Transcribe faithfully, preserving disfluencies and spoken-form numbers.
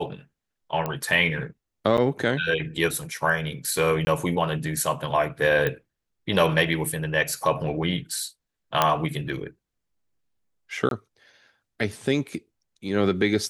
on retainer Oh, okay. to give some training. So, you know, if we want to do something like that, you know, maybe within the next couple of weeks, uh, we can do it. Sure. I think, you know, the biggest